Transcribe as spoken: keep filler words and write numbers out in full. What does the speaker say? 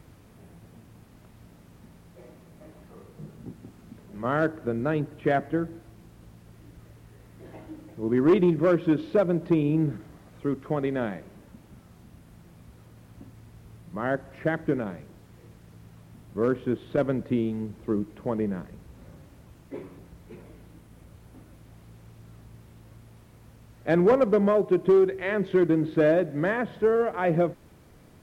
Mark, the ninth chapter. We'll be reading verses seventeen through twenty-nine. Mark chapter nine, verses seventeen through twenty-nine. And one of the multitude answered and said, Master, I have